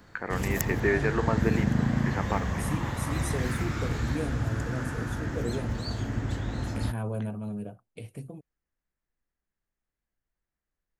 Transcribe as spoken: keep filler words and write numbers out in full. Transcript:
Carón y ese debe ser lo más de lindo, esa parte. Sí, sí, se ve súper bien, la verdad, se ve súper bien. Ajá, bueno, hermano, mira, este es como